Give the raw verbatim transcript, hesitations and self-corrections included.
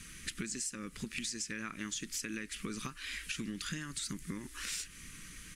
exploser, ça va propulser celle-là et ensuite celle-là explosera. Je vous montrerai hein, tout simplement.